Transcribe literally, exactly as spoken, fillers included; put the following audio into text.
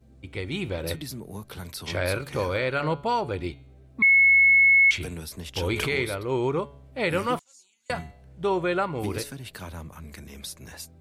che vivere. Certo, erano poveri, poiché la loro era una famiglia dove l'amore